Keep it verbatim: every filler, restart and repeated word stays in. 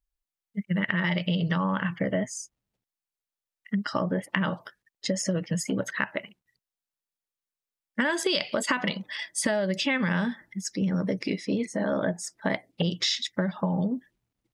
I'm going to add a null after this and call this out just so we can see what's happening. I don't see it. What's happening? So the camera is being a little bit goofy. So let's put H for home